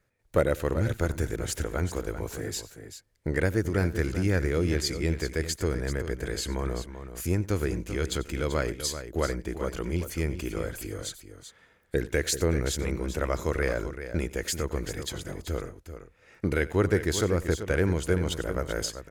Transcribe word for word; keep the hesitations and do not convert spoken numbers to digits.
Para formar parte de nuestro banco de voces, grabe durante el día de hoy el siguiente texto en eme pe tres mono, ciento veintiocho kilobytes, cuarenta y cuatro mil cien kilohercios. El texto no es ningún trabajo real, ni texto con derechos de autor. Recuerde que solo aceptaremos demos grabadas